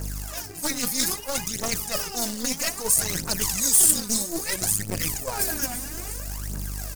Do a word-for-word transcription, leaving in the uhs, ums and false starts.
Venez vivre en direct en méga concert avec Youssou N'Dour et le Super Étoile.